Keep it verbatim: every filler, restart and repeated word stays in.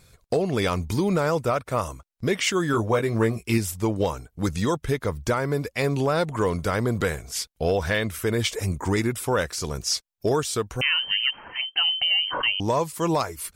Only on Blue Nile dot com. Make sure your wedding ring is the one with your pick of diamond and lab-grown diamond bands, all hand-finished and graded for excellence. Or surprise love for life